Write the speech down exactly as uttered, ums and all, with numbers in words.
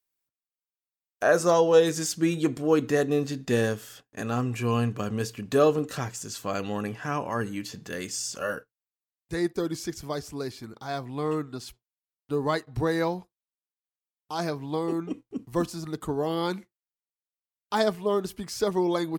As always, it's me, your boy Dead Ninja Dev, and I'm joined by Mister Delvin Cox this fine morning. How are you today, sir? Day thirty-six of isolation. I have learned the, the right braille. I have learned verses in the Quran. I have learned to speak several languages